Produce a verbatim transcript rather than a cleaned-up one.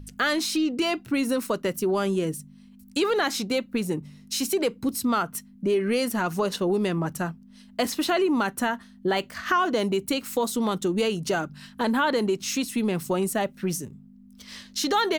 and she dey prison for thirty-one years. Even as she dey prison, she still dey put mouth, dey raise her voice for women matter, especially matter like how dem dey take force woman to wear hijab and how dem dey treat women for inside prison. She don dey